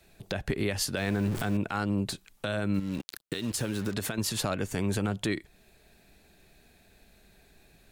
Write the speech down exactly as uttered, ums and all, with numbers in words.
deputy yesterday, and and and um, in terms of the defensive side of things, and I do.